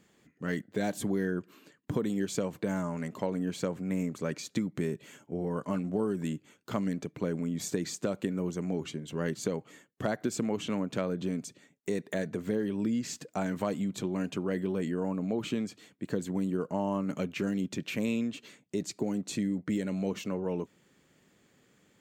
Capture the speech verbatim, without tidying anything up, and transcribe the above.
right? That's where putting yourself down and calling yourself names like stupid or unworthy come into play when you stay stuck in those emotions, right? So practice emotional intelligence. It, at the very least, I invite you to learn to regulate your own emotions, because when you're on a journey to change, it's going to be an emotional roller coaster.